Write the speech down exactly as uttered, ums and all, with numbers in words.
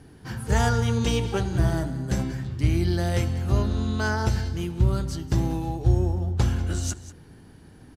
Telling me banana, daylight come out, me want to go.